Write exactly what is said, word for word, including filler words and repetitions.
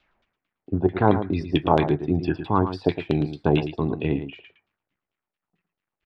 The camp is divided into five sections based on age.